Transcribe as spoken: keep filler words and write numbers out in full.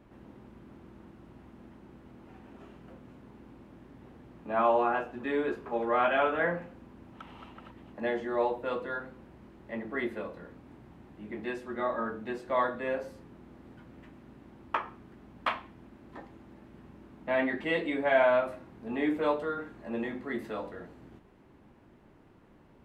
Now all I have to do is pull right out of there, and there's your old filter and your pre-filter. You can disregard or discard this. Now in your kit you have the new filter and the new pre-filter.